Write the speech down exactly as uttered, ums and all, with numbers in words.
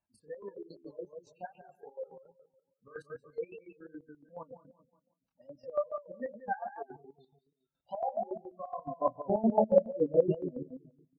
Today we're reading Galatians chapter four, verses eight through twenty. And so, in this passage, Paul moves from a formal explanation